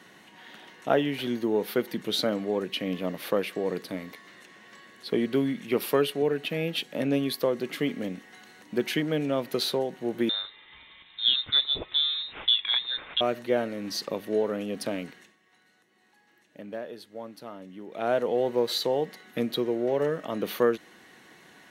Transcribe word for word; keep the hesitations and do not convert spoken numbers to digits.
I usually do a fifty percent water change on a fresh water tank. So you do your first water change and then you start the treatment. The treatment of the salt will be five gallons of water in your tank. And that is one time. You add all the salt into the water on the first